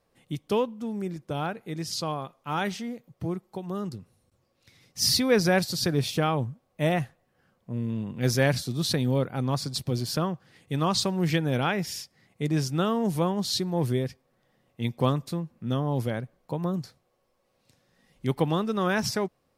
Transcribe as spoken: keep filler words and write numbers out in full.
E todo militar ele só age por comando. Se o exército celestial é um exército do Senhor à nossa disposição, e nós somos generais, eles não vão se mover enquanto não houver comando. E o comando não é seu